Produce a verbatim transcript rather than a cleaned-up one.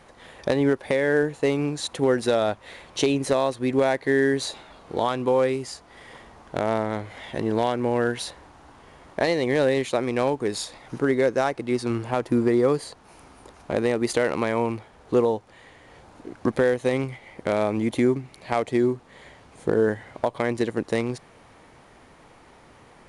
Any repair things towards uh, chainsaws, weed whackers, lawn boys, uh, any lawnmowers, anything really, just let me know, because I'm pretty good at that. I could do some how-to videos. I think I'll be starting my own little repair thing on um, YouTube, how-to, for all kinds of different things.